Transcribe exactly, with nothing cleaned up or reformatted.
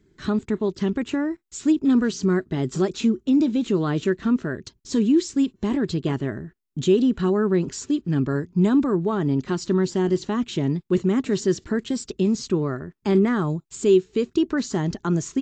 Comfortable temperature? Sleep Number smart beds let you individualize your comfort, so you sleep better together. J D Power ranks Sleep Number number one in customer satisfaction with mattresses purchased in-store. And now, save fifty percent on the Sleep